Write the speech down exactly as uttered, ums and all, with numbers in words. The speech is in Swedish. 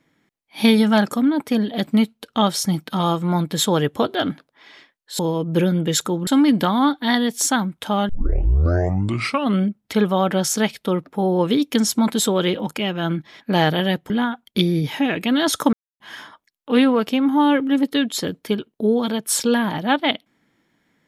Hej och välkomna till ett nytt avsnitt av Montessori-podden. Så Brunnbyskolan som idag är ett samtal Andersson till vardags rektor på Vikens Montessori och även lärare på i Höganäs kommun. Och Joakim har blivit utsedd till årets lärare.